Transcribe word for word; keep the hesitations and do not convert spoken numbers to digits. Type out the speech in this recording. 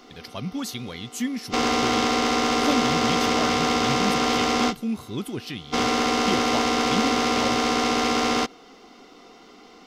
的传播行为均属违规。欢迎与九二零语音工作室沟通合作事宜，电话零五幺。